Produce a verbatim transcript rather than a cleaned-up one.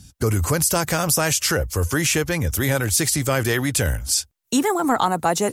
Go to quince.com slash trip for free shipping and three sixty-five day returns. Even when we're on a budget,